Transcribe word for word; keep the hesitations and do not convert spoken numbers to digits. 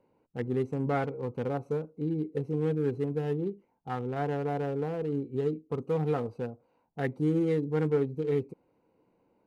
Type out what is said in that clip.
aquí le dicen bar o terraza, y es simplemente te sientas allí a hablar, hablar, hablar, y, y hay por todos lados. O sea, aquí, eh, bueno, pero